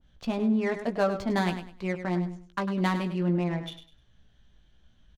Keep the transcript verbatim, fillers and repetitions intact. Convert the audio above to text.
Ten years ago tonight, dear friends, I united you in marriage.